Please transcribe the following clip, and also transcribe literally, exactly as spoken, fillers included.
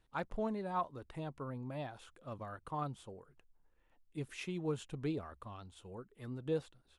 I pointed out the tampering mask of our consort, if she was to be our consort, in the distance.